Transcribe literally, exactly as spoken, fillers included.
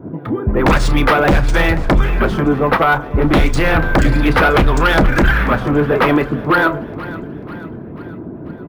They watch me ball, I got fans. My shooters on fire, N B A Jam. You can get shot like a ram. My shooters, they aim at the brim.